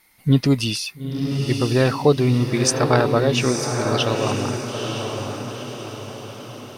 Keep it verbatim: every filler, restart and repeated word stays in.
Не трудись, – прибавляя ходу и не переставая оборачиваться, продолжала она.